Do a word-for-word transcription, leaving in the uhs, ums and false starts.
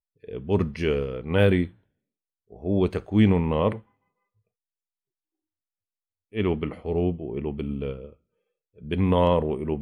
برج ناري وهو تكوين النار، إله بالحروب وإله بالنار وإله